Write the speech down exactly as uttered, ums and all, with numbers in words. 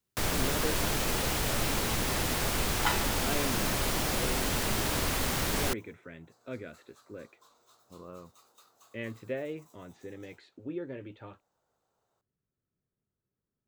I am a very good friend, Augustus Glick. Hello. And today on Cinemix, we are going to be talking